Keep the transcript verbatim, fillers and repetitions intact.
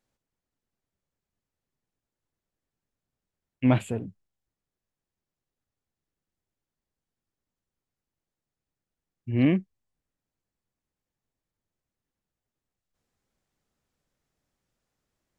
مثلا. مهم.